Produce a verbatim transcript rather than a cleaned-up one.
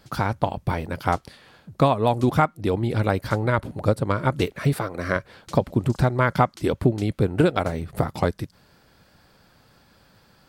ค้าต่อไปนะครับก็ลองดูครับเดี๋ยวมีอะไรครั้งหน้าผมก็จะมาอัปเดตให้ฟังนะฮะขอบคุณทุกท่านมากครับเดี๋ยวพรุ่งนี้เป็นเรื่องอะไรฝากคอยติด